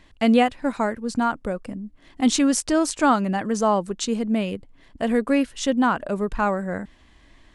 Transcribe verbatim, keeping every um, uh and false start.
And yet her heart was not broken, and she was still strong in that resolve which she had made, that her grief should not overpower her.